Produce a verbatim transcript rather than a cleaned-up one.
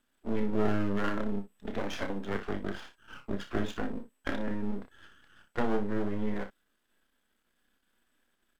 we were um, negotiating directly with, with Brisbane, and they were really uh,